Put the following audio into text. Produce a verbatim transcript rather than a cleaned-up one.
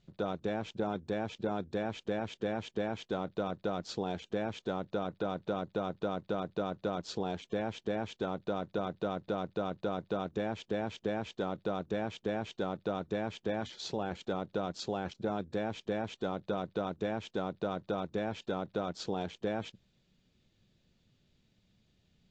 dot dash dot dash dot dash dash dash dash dot dot dot slash dash dot dot dot dot dot dot dot dot dot slash dash dash dot dot dot dot dot dot dot dot dash dash dash dot dot dash dash dot dot dash dash slash dot dot slash dot dash dash dot dot dot dash dot dot dot dash dot dot slash dash